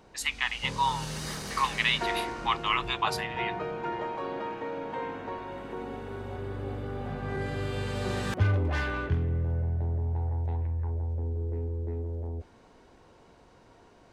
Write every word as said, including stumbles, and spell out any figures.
se encariñe con, con Greyjoy por todo lo que pasa hoy día.